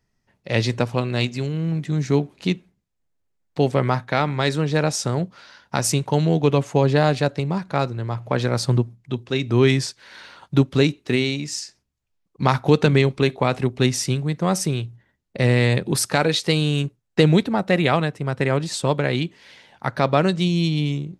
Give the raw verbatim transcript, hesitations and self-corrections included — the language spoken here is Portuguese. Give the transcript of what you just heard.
É, a gente tá falando aí de um, de um jogo que, pô, vai marcar mais uma geração, assim como o God of War já, já tem marcado, né? Marcou a geração do, do Play dois, do Play três, marcou também o Play quatro e o Play cinco. Então, assim, é, os caras têm, têm muito material, né? Tem material de sobra aí. Acabaram de,